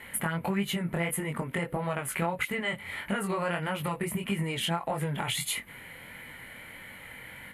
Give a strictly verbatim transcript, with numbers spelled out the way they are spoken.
Stankovićem, predsjednikom te pomoravske opštine, razgovara naš dopisnik iz Niša Ozren Rašić.